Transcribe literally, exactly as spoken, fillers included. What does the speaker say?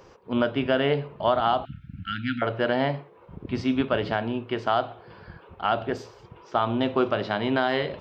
उन्नति करे और आप आगे बढ़ते रहें, किसी भी परेशानी के साथ आपके सामने कोई परेशानी ना आए।